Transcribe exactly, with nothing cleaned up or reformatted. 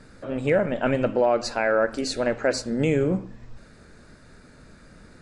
And here I'm in, I'm in the blogs hierarchy, so when I press new,